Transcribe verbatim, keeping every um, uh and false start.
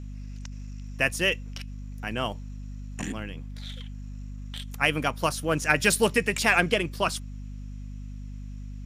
That's it. I know. I'm learning. I even got plus ones. I just looked at the chat. I'm getting plus